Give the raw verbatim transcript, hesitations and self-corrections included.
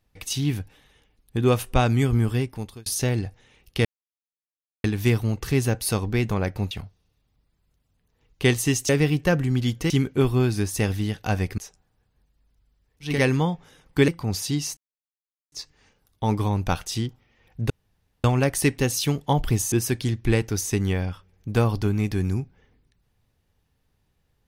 actives ne doivent pas murmurer contre celles qu'elles verront très absorbées dans la conscience. Qu'elles s'estiment la véritable humilité, estiment heureuse de servir avec moi. Également que la consiste, en grande partie, dans, dans l'acceptation empressée de ce qu'il plaît au Seigneur d'ordonner de nous,